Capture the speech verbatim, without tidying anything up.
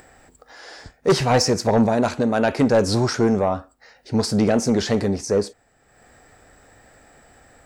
Ich weiß jetzt, warum Weihnachten in meiner Kindheit so schön war. Ich musste die ganzen Geschenke nicht selbst